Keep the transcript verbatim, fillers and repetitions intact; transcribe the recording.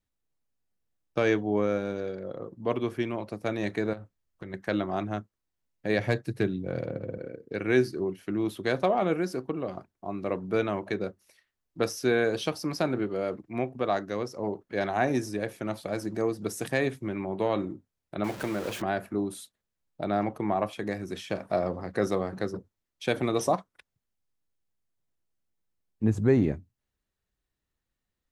طيب، وبرضه في نقطة تانية كده ممكن نتكلم عنها. هي حتة ال- الرزق والفلوس وكده. طبعا الرزق كله عند ربنا وكده. بس الشخص مثلا اللي بيبقى مقبل على الجواز، او يعني عايز يعيش نفسه، عايز يتجوز بس خايف من موضوع ال... انا ممكن ما يبقاش معايا فلوس، انا ممكن ما اعرفش اجهز الشقة وهكذا وهكذا. شايف ان ده صح؟ نسبيا.